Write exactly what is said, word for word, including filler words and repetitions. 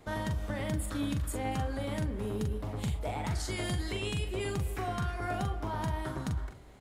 My friends keep telling me that I should leave you for